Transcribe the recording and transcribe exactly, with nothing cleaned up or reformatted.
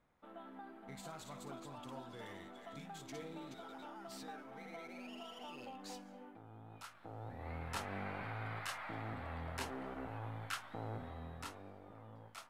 Estás bajo el control de D J Lancer Mix.